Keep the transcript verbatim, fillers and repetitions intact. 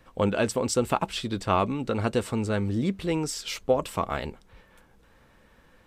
Und als wir uns dann verabschiedet haben, dann hat er von seinem Lieblingssportverein